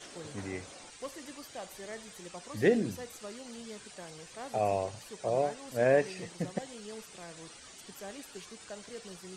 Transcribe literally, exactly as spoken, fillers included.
Где? После дегустации родители попросят Дель? написать свое мнение о питании. Фраза «все понравилось, уровень образования не устраивают». Специалисты ждут конкретных замечаний.